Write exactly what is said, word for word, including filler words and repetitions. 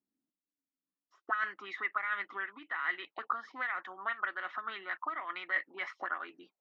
Stante i suoi parametri orbitali, è considerato un membro della famiglia Coronide di asteroidi.